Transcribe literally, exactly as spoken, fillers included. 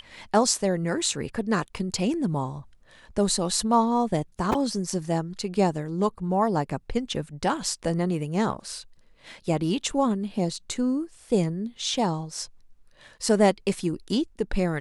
else their nursery could not contain them all, though so small that thousands of them together look more like a pinch of dust than anything else. Yet each one has two thin shells, so that if you eat the parent